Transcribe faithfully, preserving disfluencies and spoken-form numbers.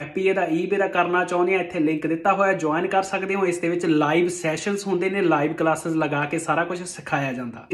Happy ਇਹਦਾ eBay ਦਾ ਕਰਨਾ ਚਾਹੁੰਦੇ ਆ ਇੱਥੇ ਲਿੰਕ ਦਿੱਤਾ ਹੋਇਆ ਜੁਆਇਨ ਕਰ ਸਕਦੇ ਹੋ। ਇਸ ਦੇ ਵਿੱਚ ਲਾਈਵ ਸੈਸ਼ਨਸ ਹੁੰਦੇ ਨੇ, ਲਾਈਵ ਕਲਾਸਿਸ ਲਗਾ ਕੇ ਸਾਰਾ ਕੁਝ ਸਿਖਾਇਆ ਜਾਂਦਾ।